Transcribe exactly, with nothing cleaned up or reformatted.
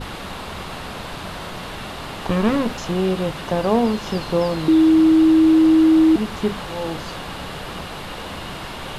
Вторая серия второго сезона Гравити Фолз.